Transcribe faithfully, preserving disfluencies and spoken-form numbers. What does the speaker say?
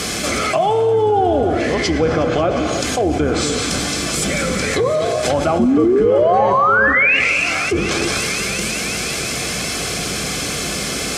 Oh! Don't you wake up, bud. Hold this. Oh, that was the good.